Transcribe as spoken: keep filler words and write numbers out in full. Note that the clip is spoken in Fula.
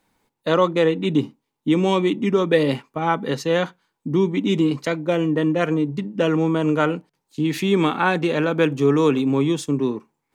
erogere ɗiɗi yimoɓe ɗiɗoɓe paaɓe cheikh duuɓi ɗiɗi caggal nde darni diɗɗal mumen ngal ciifima aadi e label jololi mo Youssou Ndour.